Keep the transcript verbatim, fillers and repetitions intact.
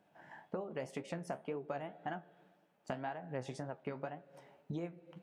तो रेस्ट्रिक्शन सबके ऊपर है, है ना, समझ में आ रहा है, रेस्ट्रिक्शन सबके ऊपर है। ये